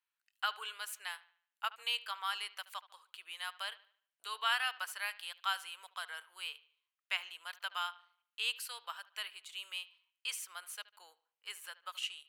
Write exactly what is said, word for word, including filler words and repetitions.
ابو المثنى اپنے کمال تفقہ کی بنا پر دوبارہ بصرہ کے قاضی مقرر ہوئے۔ پہلی مرتبہ ایک سو بہتر ہجری میں اس منصب کو عزت بخشی۔